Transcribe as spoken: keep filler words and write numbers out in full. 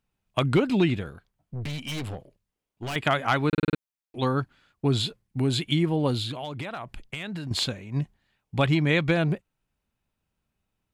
a good leader be evil. Like I, I was, Hitler was was evil as all get up and insane, but he may have been